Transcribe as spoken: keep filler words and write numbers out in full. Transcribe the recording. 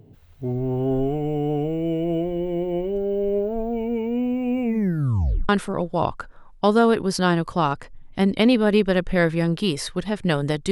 On for a walk, although it was nine o'clock, and anybody but a pair of young geese would have known that